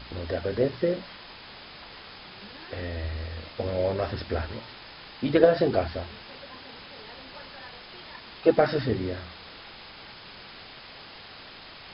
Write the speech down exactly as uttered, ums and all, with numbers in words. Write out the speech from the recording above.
no te apetece eh, o no haces planes y te quedas en casa, ¿qué pasa ese día?